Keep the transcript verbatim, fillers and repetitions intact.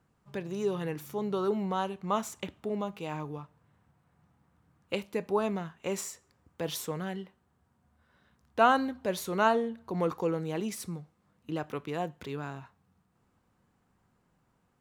perdidos en el fondo de un mar más espuma que agua. Este poema es personal, tan personal como el colonialismo y la propiedad privada.